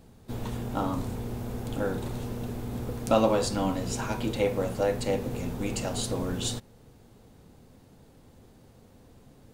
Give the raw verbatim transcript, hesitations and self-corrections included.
um, or otherwise known as hockey tape or athletic tape, again, retail stores.